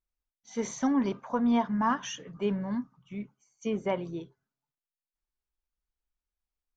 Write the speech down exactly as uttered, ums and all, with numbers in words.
Ce sont les premières marches des monts du Cézallier.